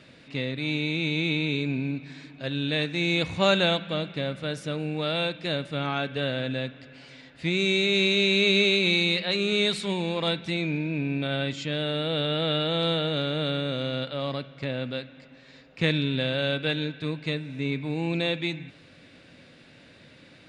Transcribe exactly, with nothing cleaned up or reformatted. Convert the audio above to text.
كريم الذي خلقك فسواك فعدلك في أي صورة ما شاء ركبك كلا بل تكذبون بالدين